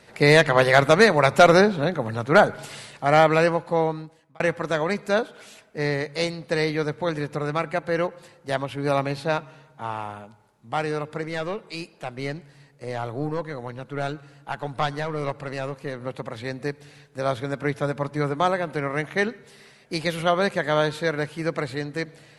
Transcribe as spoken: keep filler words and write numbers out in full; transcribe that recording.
que acaba de llegar también. Buenas tardes, ¿eh? Como es natural. Ahora hablaremos con varios protagonistas, eh, entre ellos después el director de marca, pero ya hemos subido a la mesa a varios de los premiados y también eh, alguno que, como es natural, acompaña a uno de los premiados, que es nuestro presidente de la Asociación de Periodistas Deportivos de Málaga, Antonio Rengel, y que eso sabes que acaba de ser elegido presidente